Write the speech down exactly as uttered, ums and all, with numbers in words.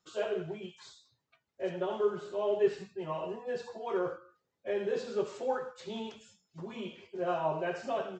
seven weeks and numbers, all this, you know, in this quarter, and this is a fourteenth week. Now, that's not